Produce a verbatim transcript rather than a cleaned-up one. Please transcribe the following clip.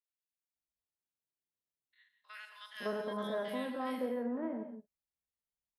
Bueno, como te había comentado anteriormente,